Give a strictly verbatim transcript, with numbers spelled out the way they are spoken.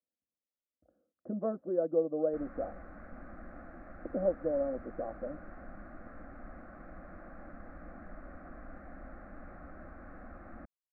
Conversely, I go to the Raiders side. What the hell's going on with this offense?